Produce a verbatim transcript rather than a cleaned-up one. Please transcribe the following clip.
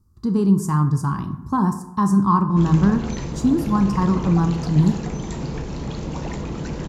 Debating sound design. Plus, as an Audible member, choose one title a month to make